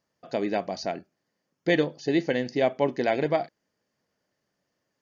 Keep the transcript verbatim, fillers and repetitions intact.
cavidad basal, pero se diferencia porque la greba